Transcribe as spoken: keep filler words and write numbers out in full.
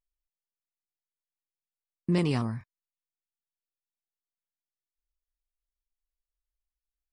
Many hour.